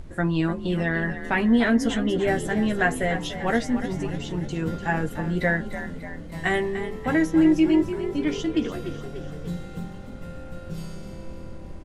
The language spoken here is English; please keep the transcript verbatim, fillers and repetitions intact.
from you, either find me on social media, send me a message. What are some things that you should do as a leader? And what are some things you think leaders should be doing?